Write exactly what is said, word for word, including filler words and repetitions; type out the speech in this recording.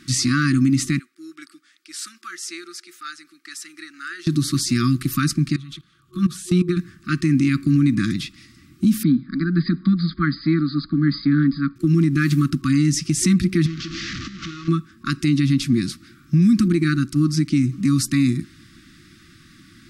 Judiciário, o Ministério Público, que são parceiros que fazem com que essa engrenagem do social, que faz com que a gente consiga atender a comunidade. Enfim, agradecer a todos os parceiros, os comerciantes, a comunidade matopaense, que sempre que a gente reclama, atende a gente mesmo. Muito obrigado a todos e que Deus tenha